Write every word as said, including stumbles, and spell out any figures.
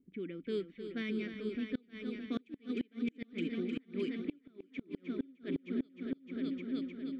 chủ đầu tư và nhà thầu thi công phó chủ tịch ủy ban nhân dân thành phố Hà Nội yêu cầu chủ đầu tư cần phối hợp